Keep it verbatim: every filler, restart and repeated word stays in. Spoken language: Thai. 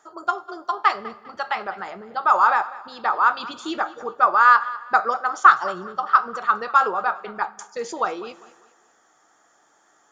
มึงต้องมึงต้องแต่งมึงจะแต่งแบบไหนมึงต้องแบบว่าแบบมีแบบว่ามีพิธีแบบพุทธแบบว่าแบบรดน้ำสังอะไรอย่างงี้มึงต้องทำมึงจะทำด้วยป่ะหรือว่าแบบเป็นแบบสวยๆ